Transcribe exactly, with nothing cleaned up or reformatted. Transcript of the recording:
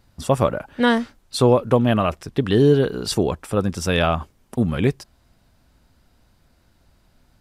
ansvar för det. Nej. Så de menar att det blir svårt, för att inte säga omöjligt.